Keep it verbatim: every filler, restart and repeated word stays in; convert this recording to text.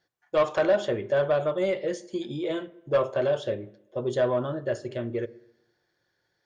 داوطلب شوید. در برنامه اس تی ای ام داوطلب شوید تا به جوانان دست کم گرفته